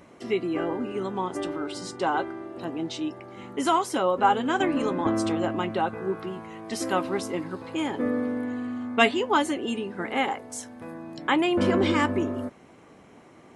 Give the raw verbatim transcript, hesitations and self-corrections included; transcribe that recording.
video, Gila Monster versus Duck, tongue-in-cheek, is also about another Gila monster that my duck Whoopi discovers in her pen. But he wasn't eating her eggs. I named him Happy.